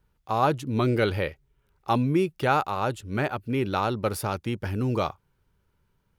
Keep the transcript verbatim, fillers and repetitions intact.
آج منگل ہے، امّی کیا آج میں اپنی لال برساتی پہنوں گا؟